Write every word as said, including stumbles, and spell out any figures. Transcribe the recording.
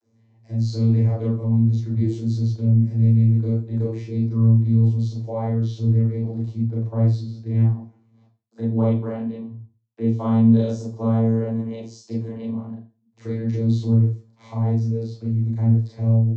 And so they have their own distribution system, and they nego- negotiate their own deals with suppliers, so they're able to keep their prices down. Like white branding. They find a supplier and then they stick their name on it. Trader Joe's sort of hides this, but you can kind of tell